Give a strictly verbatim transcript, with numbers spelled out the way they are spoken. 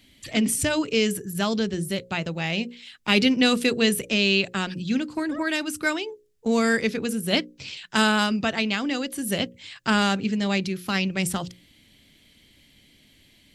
And so is Zelda the Zit, by the way. I didn't know if it was a um, unicorn horn I was growing or if it was a zit, um, but I now know it's a zit, um, even though I do find myself